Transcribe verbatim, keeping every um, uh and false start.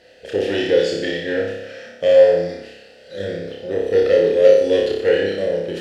for, for you guys to be here. Um, and real quick, I would like, love to pray um, before